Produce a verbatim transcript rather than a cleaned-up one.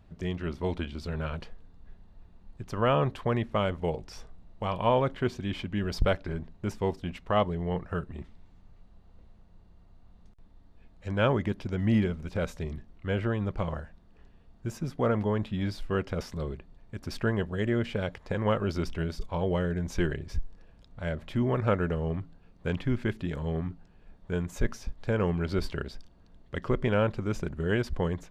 dangerous voltages or not. It's around twenty-five volts. While all electricity should be respected, this voltage probably won't hurt me. And now we get to the meat of the testing, measuring the power. This is what I'm going to use for a test load. It's a string of Radio Shack ten watt resistors all wired in series. I have two one hundred ohm, then two fifty ohm, then six ten ohm resistors. By clipping onto this at various points,